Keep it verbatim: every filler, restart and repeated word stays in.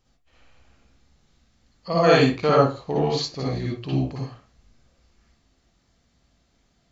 ай как просто ютуб